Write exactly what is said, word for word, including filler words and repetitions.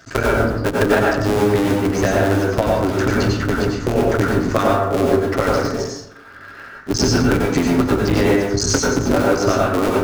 First, the Latin Warning exam as part of the twenty twenty-four twenty-five audit process. This is a big duty with the D A for the